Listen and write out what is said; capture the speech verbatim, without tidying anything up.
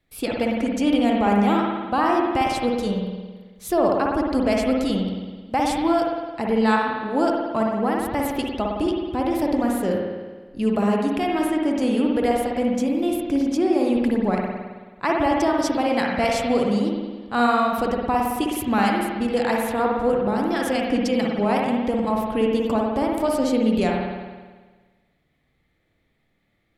Siapkan kerja dengan banyak by batch working. So, apa tu batch working? Batch work adalah work on one specific topic pada satu masa. You bahagikan masa kerja you berdasarkan jenis kerja yang you kena buat. I belajar macam mana nak batch work ni uh, for the past six months bila I serabut banyak sangat kerja nak buat in term of creating content for social media.